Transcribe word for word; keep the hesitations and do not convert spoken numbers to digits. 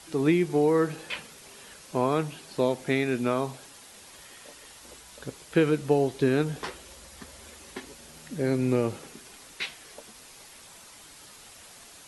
the lee board on. It's all painted now. Got the pivot bolt in. And the